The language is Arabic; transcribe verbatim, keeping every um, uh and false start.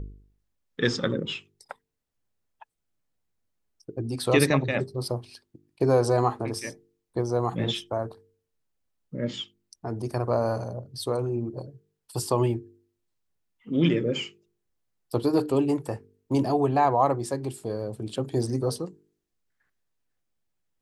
اسأل يا باشا. اديك سؤال كده كام صعب كام؟ اديك سؤال سهل. كده زي ما احنا كام لسه. كام؟ كده زي ما احنا لسه ماشي. تعادل. ماشي. اديك انا بقى سؤال في الصميم. قول يا باشا. طب تقدر تقول لي انت مين اول لاعب عربي يسجل في في الشامبيونز ليج اصلا؟